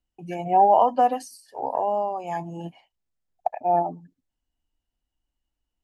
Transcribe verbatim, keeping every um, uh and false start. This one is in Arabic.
يعني هو اه درس واه يعني آم،